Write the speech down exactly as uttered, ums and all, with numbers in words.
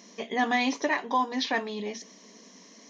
La maestra Gómez Ramírez